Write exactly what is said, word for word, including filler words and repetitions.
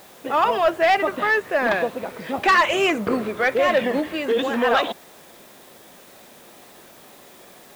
I almost said it the first time. Kyle is goofy, bro. Kyle the goofiest one. I like